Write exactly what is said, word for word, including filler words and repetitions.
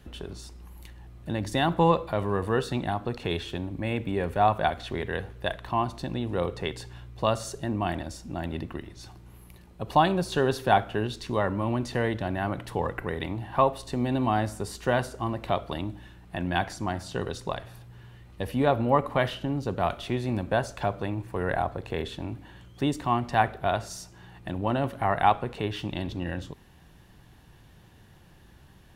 An example of a reversing application may be a valve actuator that constantly rotates plus and minus ninety degrees. Applying the service factors to our momentary dynamic torque rating helps to minimize the stress on the coupling and maximize service life. If you have more questions about choosing the best coupling for your application, please contact us and one of our application engineers